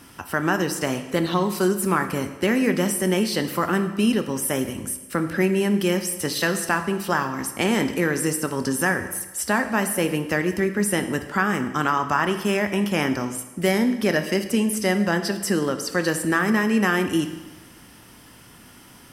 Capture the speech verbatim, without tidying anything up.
For Mother's Day, then Whole Foods Market. They're your destination for unbeatable savings. From premium gifts to show-stopping flowers and irresistible desserts. Start by saving thirty-three percent with Prime on all body care and candles. Then get a fifteen stem bunch of tulips for just nine ninety-nine each.